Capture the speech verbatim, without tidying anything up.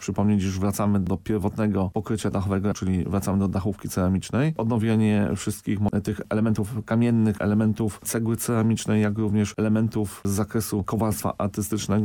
przypomnieć, iż wracamy do pierwotnego pokrycia dachowego, czyli wracamy do dachówki ceramicznej. Odnowienie wszystkich tych elementów kamiennych, elementów cegły ceramicznej, jak również elementów z zakresu kowarstwa artystycznego.